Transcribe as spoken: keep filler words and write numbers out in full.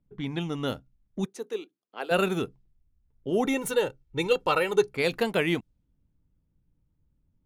പിന്നിൽ നിന്ന് ഉച്ചത്തിൽ അലറരുത്. ഓഡിയൻസിന് നിങ്ങൾ പറയണത് കേൾക്കാൻ കഴിയും.